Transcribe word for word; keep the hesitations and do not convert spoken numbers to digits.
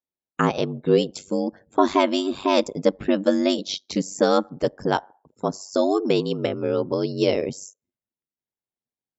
I am grateful for having had the privilege to serve the club for so many memorable years.